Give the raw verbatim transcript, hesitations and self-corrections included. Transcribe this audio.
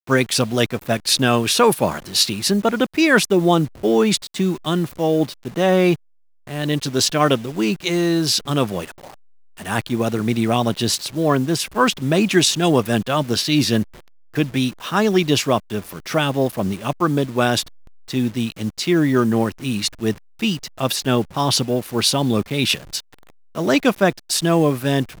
outbreaks of lake effect snow so far this season, but it appears the one poised to unfold today and into the start of the week is unavoidable. And AccuWeather meteorologists warn this first major snow event of the season could be highly disruptive for travel from the upper Midwest to the interior Northeast, with feet of snow possible for some locations. A lake effect snow event